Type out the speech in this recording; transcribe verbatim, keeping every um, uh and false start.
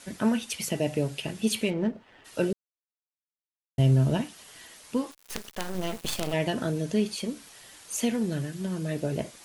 Ama hiçbir sebep yokken hiçbirinin ölüm sevmiyorlar. Bu tıptan ve bir şeylerden anladığı için serumlara normal böyle